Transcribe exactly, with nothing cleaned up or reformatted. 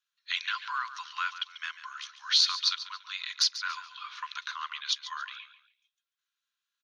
A number of the left members were subsequently expelled from the Communist Party.